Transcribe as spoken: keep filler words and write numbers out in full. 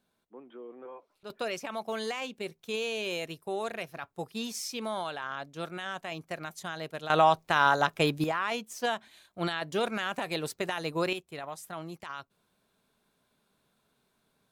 Buongiorno. Dottore, siamo con lei perché ricorre fra pochissimo la giornata internazionale per la lotta all'H I V AIDS, una giornata che l'ospedale Goretti, la vostra unità,